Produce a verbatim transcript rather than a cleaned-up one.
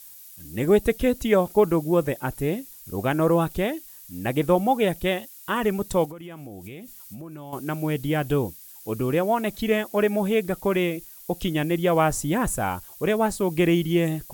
Nĩgwĩtĩkĩtio kũndũ guothe atĩ rũgano rwake na gĩthomo gĩake arĩ mũtongoria mũũgĩ mũno na mwendia andũ, ũndũ ũrĩa wonekire ũrĩ mũhĩnga kũrĩ ũkinyanĩria wa siasa ũrĩa wacũngĩrĩirie